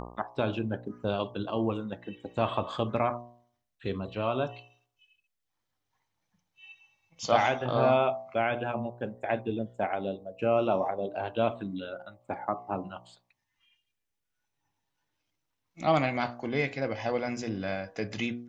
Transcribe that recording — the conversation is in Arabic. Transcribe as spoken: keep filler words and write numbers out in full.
تحتاج انك انت بالاول انك انت تاخذ خبره في مجالك. صح. بعدها آه. بعدها ممكن تعدل انت على المجال او على الاهداف اللي انت حاطها لنفسك. اه انا مع الكليه كده بحاول انزل آه، تدريب